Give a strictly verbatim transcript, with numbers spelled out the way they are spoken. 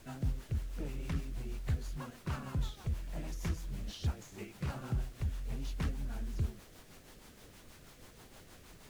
Baby, küss mein Arsch, es ist mir scheißegal, ich bin ein Super.